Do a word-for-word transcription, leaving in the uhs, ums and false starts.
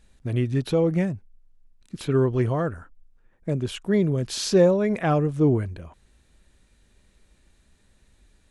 Then he did so again, considerably harder, and the screen went sailing out of the window.